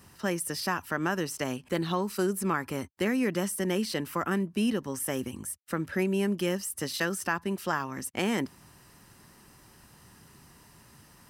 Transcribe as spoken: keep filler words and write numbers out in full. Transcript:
place to shop for Mother's Day than Whole Foods Market. They're your destination for unbeatable savings, from premium gifts to show-stopping flowers and